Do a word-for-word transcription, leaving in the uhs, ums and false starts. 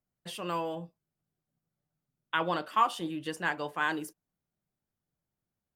I want to caution you, just not go find these